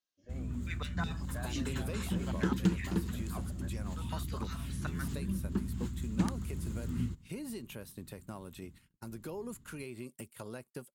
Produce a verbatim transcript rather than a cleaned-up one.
In the innovation department at Massachusetts General Hospital, Steve states that he spoke to Niall Kitson about his interest in technology and the goal of creating a collective